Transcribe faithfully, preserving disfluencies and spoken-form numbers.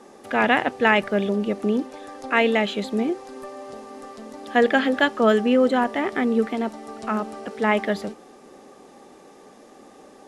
Mascara apply कर लूँगी अपनी आई लैशेस में। हल्का हल्का कर्ल भी हो जाता है एंड यू कैन आप अप्लाई कर सकते